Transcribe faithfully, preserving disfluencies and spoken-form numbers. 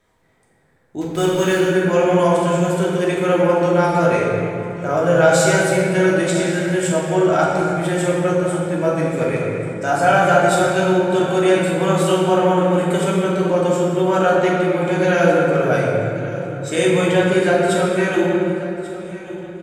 উত্তর কোরিয়া যদি পরমাণু অস্ত্রশস্ত্র তৈরি করা বন্ধ না করে, তাহলে রাশিয়া, চীন যেন দেশটির জন্য সকল আর্থিক বিষয় সংক্রান্ত চুক্তি বাতিল করে। তাছাড়া জাতিসংঘের উত্তর কোরিয়ার ক্ষেপণাস্ত্র পরমাণু পরীক্ষা সংক্রান্ত গত শুক্রবার রাতে একটি বৈঠকের আয়োজন করা হয়। সেই বৈঠকে জাতিসংঘের